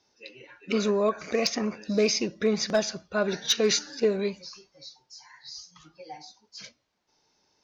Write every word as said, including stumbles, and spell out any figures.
His work presents basic principles of public choice theory.